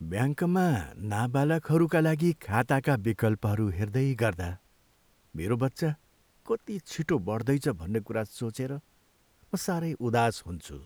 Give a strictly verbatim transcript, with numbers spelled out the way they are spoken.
ब्याङ्कमा नाबालखहरूका लागि खाताका विकल्पहरू हेर्दै गर्दा मेरो बच्चा कति छिटो बढ्दैछ भन्ने कुरा सोचेर म साह्रै उदास हुन्छु।